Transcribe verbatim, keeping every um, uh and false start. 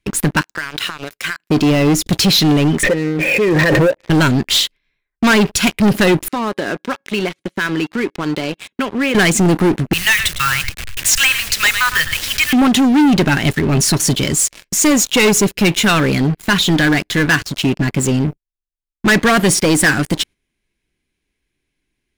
the background hum of cat videos, petition links, and who had what for lunch. My technophobe father abruptly left the family group one day, not realising the group would be notified, exclaiming to my mother that he didn't want to read about everyone's sausages, says Joseph Kocharian, fashion director of Attitude magazine. My brother stays out of the